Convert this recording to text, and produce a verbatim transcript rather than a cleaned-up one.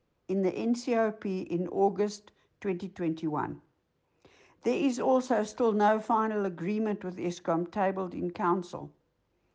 in the N C O P in August twenty twenty-one. There is also still no final agreement with Eskom tabled in Council.